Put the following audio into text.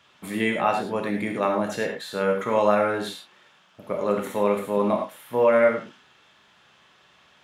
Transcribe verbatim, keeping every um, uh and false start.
view as it would in Google Analytics. So crawl errors, I've got a load of four oh four, not four error